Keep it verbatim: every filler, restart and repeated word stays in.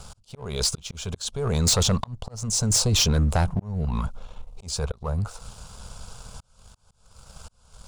Curious that you should experience such an unpleasant sensation in that room, he said at length.